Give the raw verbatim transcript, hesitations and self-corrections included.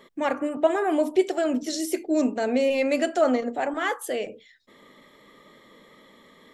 Марк, ну, по-моему, мы впитываем ежесекундно мегатонны информации.